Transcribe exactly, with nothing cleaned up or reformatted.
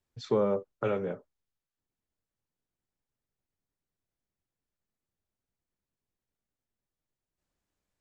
soit à la mer.